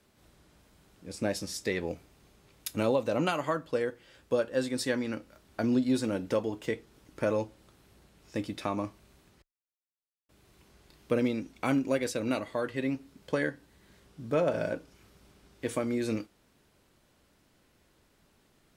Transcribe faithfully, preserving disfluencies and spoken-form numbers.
It's nice and stable. And I love that. I'm not a hard player, but as you can see, I mean, I'm using a double kick pedal. Thank you, Tama. But I mean, I'm like I said, I'm not a hard-hitting player, but if I'm using